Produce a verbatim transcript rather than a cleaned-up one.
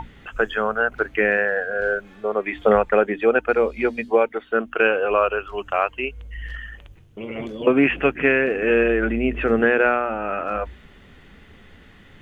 stagione perché eh, non ho visto nella televisione, però io mi guardo sempre i risultati. Mm, ho visto che eh, all'inizio non era